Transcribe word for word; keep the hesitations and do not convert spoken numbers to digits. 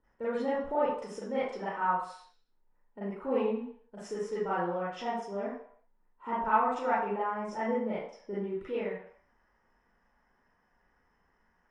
There was no point to submit to the House, and the Queen, assisted by the Lord Chancellor, had power to recognize and admit the new peer.